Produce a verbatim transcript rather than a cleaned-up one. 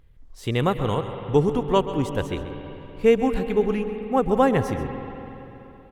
চিনেমাখনত বহুতো plot twist আছিল! সেইবোৰ থাকিব বুলি মই ভবাই নাছিলোঁ।